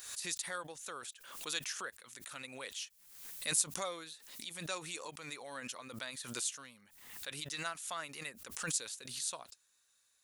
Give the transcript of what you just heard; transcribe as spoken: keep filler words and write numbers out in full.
his terrible thirst was a trick of the cunning witch. And suppose, even though he opened the orange on the banks of the stream, that he did not find in it the princess that he sought.